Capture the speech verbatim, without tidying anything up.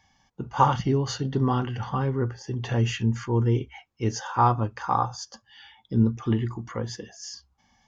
The party also demanded higher representation for the Ezhava caste in the political process.